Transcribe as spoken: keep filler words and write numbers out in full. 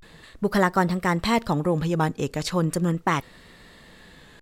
บุคลากรทางการแพทย์ของโรงพยาบาลเอกชนจำนวนแปด